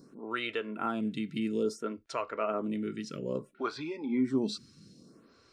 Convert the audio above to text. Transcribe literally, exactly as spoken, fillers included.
read an IMDb list and talk about how many movies I love. Was he in Usual?